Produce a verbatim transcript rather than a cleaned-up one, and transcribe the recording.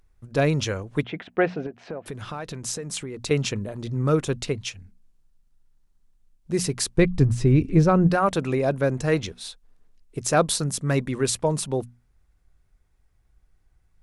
of danger, which expresses itself in heightened sensory attention and in motor tension. This expectancy is undoubtedly advantageous. Its absence may be responsible